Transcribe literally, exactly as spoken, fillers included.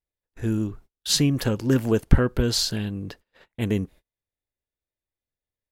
who seem to live with purpose and and in